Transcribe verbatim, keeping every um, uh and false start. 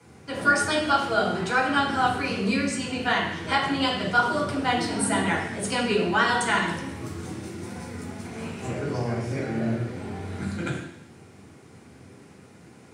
The First Light Buffalo, the drug and alcohol-free New Year's Eve event happening at the Buffalo Convention Center. It's going to be a wild time.